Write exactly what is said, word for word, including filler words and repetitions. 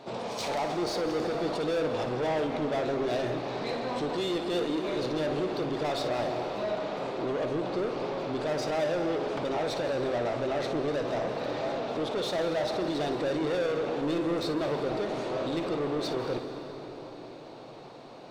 आदमी से लेकर के चले और भगवा उनकी बारे में आए हैं, क्योंकि इसमें अभियुक्त विकास राय, वो अभियुक्त विकास राय है, वो बनारस का रहने वाला, बनारस में ही रहता है, तो उसको सारे रास्तों की जानकारी है और मेन रोड से न होकर के लिंक रोडों से होकर